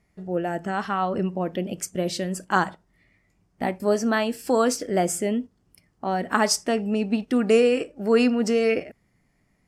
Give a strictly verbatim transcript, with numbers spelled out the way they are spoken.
बोला था how important expressions are. That was my first lesson और आज तक मे बी टुडे वही मुझे